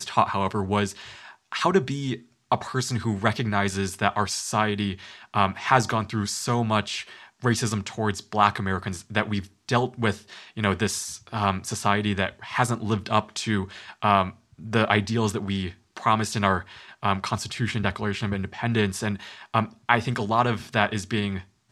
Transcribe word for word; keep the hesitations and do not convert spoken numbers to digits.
taught, however, was how to be a person who recognizes that our society um, has gone through so much racism towards Black Americans, that we've dealt with, you know, this um, society that hasn't lived up to um, the ideals that we promised in our um, Constitution, Declaration of Independence. And um, I think a lot of that is being